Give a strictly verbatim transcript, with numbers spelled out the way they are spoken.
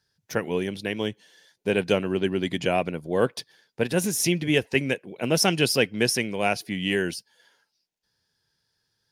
Trent Williams, namely, that have done a really, really good job and have worked. But it doesn't seem to be a thing that, unless I'm just like missing the last few years,